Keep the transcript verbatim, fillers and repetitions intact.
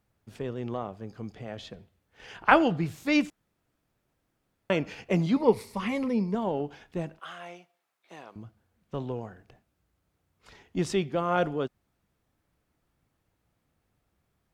unfailing love and compassion. I will be faithful, and you will finally know that I am the Lord. You see, God was